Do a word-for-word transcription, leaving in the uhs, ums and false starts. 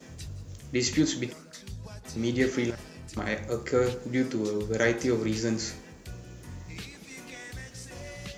Disputes between media freelancers might occur due to a variety of reasons.